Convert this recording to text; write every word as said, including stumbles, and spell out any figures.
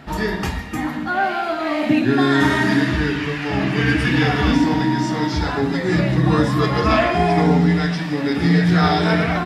Yeah. Oh, big yeah, man. Yeah, yeah, come on, put it together. That's only your sunshine, but we need the words record like, you know, we like you on the D J.